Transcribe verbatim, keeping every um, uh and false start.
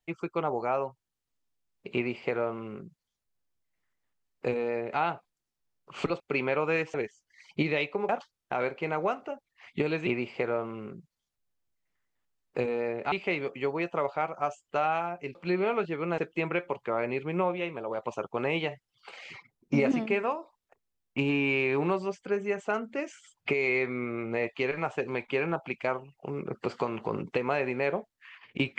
y fui con abogado y dijeron, eh, ah, fui los primeros de esa vez. Y de ahí como, a ver quién aguanta. Yo les di y dijeron, eh, ah, dije, yo, yo voy a trabajar hasta el primero, los llevé en septiembre porque va a venir mi novia y me la voy a pasar con ella. Y así Ujú. quedó. Y unos dos, tres días antes que me quieren hacer, me quieren aplicar un- pues con, con tema de dinero. Y